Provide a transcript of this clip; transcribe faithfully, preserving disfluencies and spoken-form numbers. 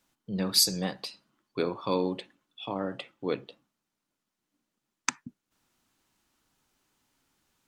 No cement will hold hard wood.